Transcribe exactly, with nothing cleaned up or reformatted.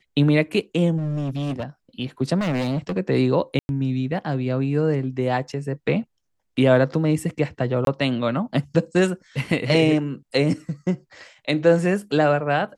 Y mira que en mi vida, y escúchame bien esto que te digo, en mi vida había oído del D H C P y ahora tú me dices que hasta yo lo tengo, ¿no? Entonces, em, eh, entonces la verdad